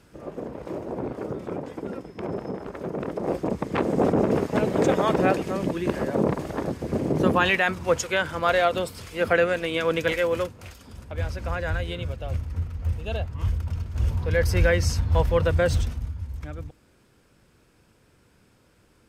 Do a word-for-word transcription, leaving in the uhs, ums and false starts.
हाँ था तो था, मैं भूल ही गया यार। तो फाइनली डैम पे पहुँच चुके हैं। हमारे यार दोस्त ये खड़े हुए नहीं है, वो निकल के वो लोग। अब यहाँ से कहाँ जाना है ये नहीं पता, इधर है। तो let's see guys, hope for the best. यहाँ पे